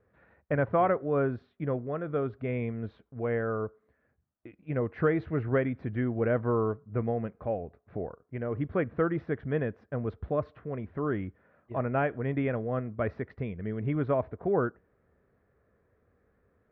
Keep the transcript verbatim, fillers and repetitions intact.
And I thought it was, you know, one of those games where, you know, Trayce was ready to do whatever the moment called for. You know, he played thirty-six minutes and was plus twenty-three yeah. on a night when Indiana won by sixteen. I mean, when he was off the court,